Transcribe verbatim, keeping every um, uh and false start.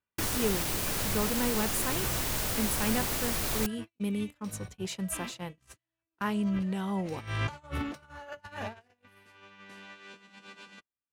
You go to my website and sign up for a free mini consultation session. I know